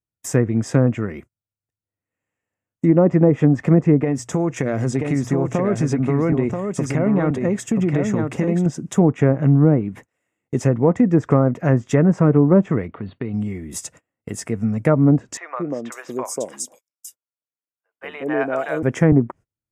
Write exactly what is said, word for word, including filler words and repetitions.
saving surgery. The United Nations Committee Against Torture has accused the authorities in Burundi of carrying out extrajudicial killings, torture and rape. It said what it described as genocidal rhetoric was being used. It's given the government two months to respond. The billionaire owner of a chain of